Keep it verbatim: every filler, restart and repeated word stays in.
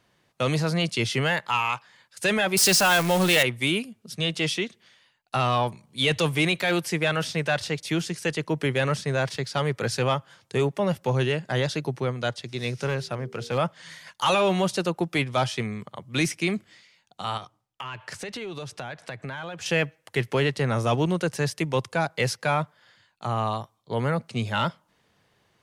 Veľmi sa z nej tešíme a chceme, aby ste sa mohli aj vy z nej tešiť. Uh, je to vynikajúci vianočný darček, či už si chcete kúpiť vianočný darček sami pre seba, to je úplne v pohode a ja si kupujem darčeky niektoré sami pre seba, alebo môžete to kúpiť vašim blízkym a ak chcete ju dostať, tak najlepšie, keď pôjdete na zabudnutecesty bodka es ká uh, lomeno kniha